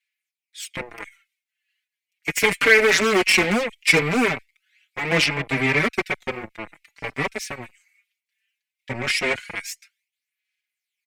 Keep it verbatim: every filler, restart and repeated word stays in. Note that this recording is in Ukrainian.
історія. І це вкрай важливо. Чому? Чому ми можемо довіряти такому Богу, покладатися на нього? Тому що є хрест.